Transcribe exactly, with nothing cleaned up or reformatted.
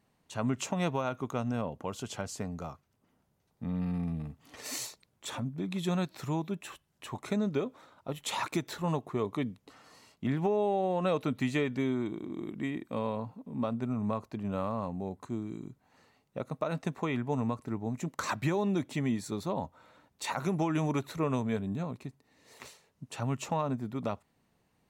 잠을 청해봐야 할 것 같네요. 벌써 잘 생각. 음, 잠들기 전에 들어도 좋, 좋겠는데요? 아주 작게 틀어놓고요. 그 일본의 어떤 디제이들이 어, 만드는 음악들이나 뭐 그 약간 빠른 템포의 일본 음악들을 보면 좀 가벼운 느낌이 있어서 작은 볼륨으로 틀어놓으면은요, 이렇게 잠을 청하는데도 나,